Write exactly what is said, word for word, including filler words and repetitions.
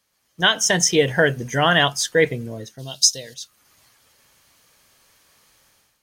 Not since he had heard the drawn-out scraping noise from upstairs.